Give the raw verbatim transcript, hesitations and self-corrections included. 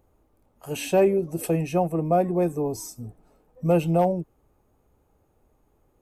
Recheio de feijão vermelho é doce, mas não